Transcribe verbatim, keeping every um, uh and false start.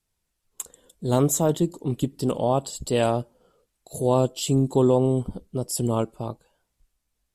Landseitig umgibt den Ort der Croajingolong-Nationalpark.